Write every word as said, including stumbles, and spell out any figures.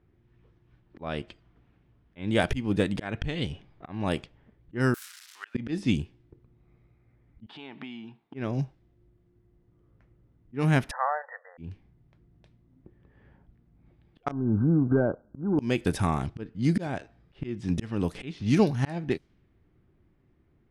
Like, and you got people that you got to pay. I'm like, you're really busy. You can't be, you know, you don't have time to be. I mean, you got, you will make the time, but you got kids in different locations. You don't have the